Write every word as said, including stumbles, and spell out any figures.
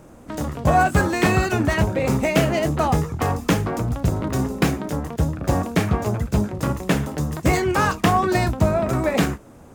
Was a little nappy-headed boy.